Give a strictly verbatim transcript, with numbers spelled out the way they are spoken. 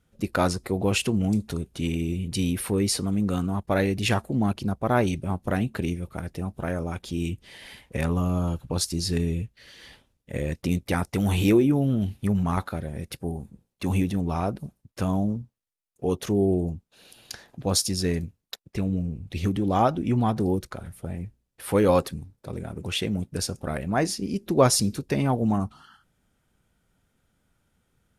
de casa que eu gosto muito de, de ir foi, se eu não me engano, a praia de Jacumã, aqui na Paraíba. É uma praia incrível, cara. Tem uma praia lá que ela, que eu posso dizer, é, tem, tem, a- tem um rio e um, e um mar, cara. É tipo, tem um rio de um lado, então outro, eu posso dizer, tem um rio de um lado e um mar do outro, cara. Foi, foi ótimo, tá ligado? Eu gostei muito dessa praia. Mas e tu, assim, tu tem alguma.